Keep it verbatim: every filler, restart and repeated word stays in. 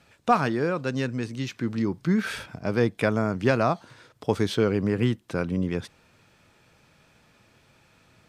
Par ailleurs, Daniel Mesguich publie au P U F avec Alain Viala, professeur émérite à l'université